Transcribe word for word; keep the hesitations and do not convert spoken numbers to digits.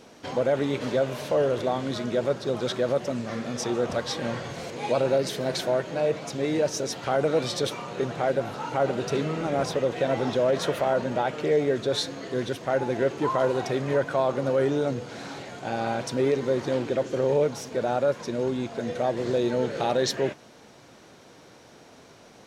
Whatever you can give for, as long as you can give it, you'll just give it and, and, and see where it takes you. Know. What it is for the next fortnight, to me, that's, that's part of it. It's just been part of part of the team, and that's what I've kind of enjoyed so far. I've been back here. You're just you're just part of the group. You're part of the team. You're a cog in the wheel, and uh, to me, it'll be, you know, get up the road, get at it. You know, you can probably, you know, Paddy spoke.